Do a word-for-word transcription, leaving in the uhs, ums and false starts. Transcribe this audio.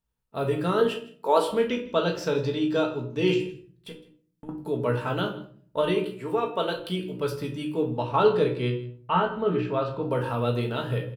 अधिकांश कॉस्मेटिक पलक सर्जरी का उद्देश्य चिकित्सक रूप को बढ़ाना और एक युवा पलक की उपस्थिति को बहाल करके आत्मविश्वास को बढ़ावा देना है।